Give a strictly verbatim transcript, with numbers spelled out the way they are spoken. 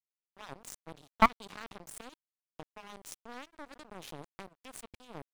Once, when he thought he had him safe, the fawn sprang over the bushes and disappeared.